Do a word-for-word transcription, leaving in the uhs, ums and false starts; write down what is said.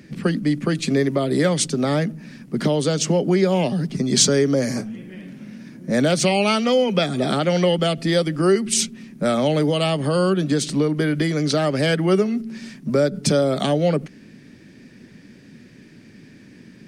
pre- be preaching to anybody else tonight, because that's what we are. Can you say amen? Amen. And that's all I know about it. I don't know about the other groups, uh, only what I've heard and just a little bit of dealings I've had with them. But uh, I want to